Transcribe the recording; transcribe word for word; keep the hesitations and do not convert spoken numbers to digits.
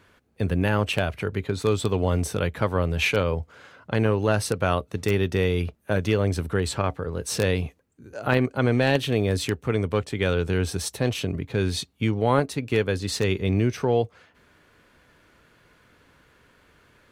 in the Now chapter, because those are the ones that I cover on the show. I know less about the day-to-day uh, dealings of Grace Hopper, let's say. I'm, I'm imagining as you're putting the book together, there's this tension because you want to give, as you say, a neutral